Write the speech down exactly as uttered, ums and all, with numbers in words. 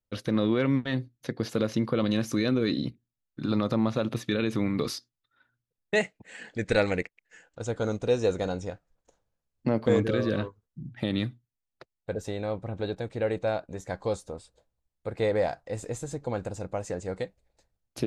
Usted no duerme, se acuesta a las cinco de la mañana estudiando y la nota más alta espiral es un dos. Literal, marica. O sea, con un tres ya es ganancia. No, con un tres ya, Pero, genio. pero sí, no, por ejemplo, yo tengo que ir ahorita dizque a costos. Porque, vea, es, este es como el tercer parcial, ¿sí o qué?